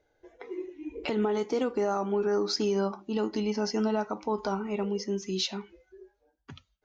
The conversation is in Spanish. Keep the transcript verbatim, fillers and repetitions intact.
El maletero quedaba muy reducido y la utilización de la capota era muy sencilla.